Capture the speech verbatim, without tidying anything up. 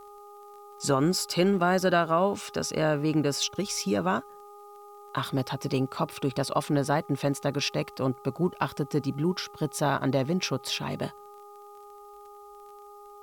Sonst Hinweise darauf, dass er wegen des Strichs hier war? Ahmed hatte den Kopf durch das offene Seitenfenster gesteckt und begutachtete die Blutspritzer an der Windschutzscheibe.